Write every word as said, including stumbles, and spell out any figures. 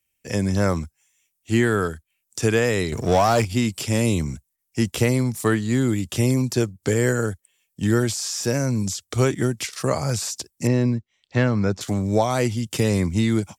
in him. Hear today why he came. He came for you. He came to bear your sins. Put your trust in him. That's why he came. He